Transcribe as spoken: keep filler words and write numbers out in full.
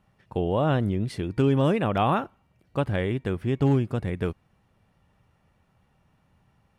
của những sự tươi mới nào đó. Có thể từ phía tôi, có thể từ